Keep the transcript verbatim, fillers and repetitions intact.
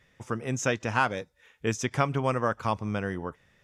from insight to habit is to come to one of our complimentary workshops.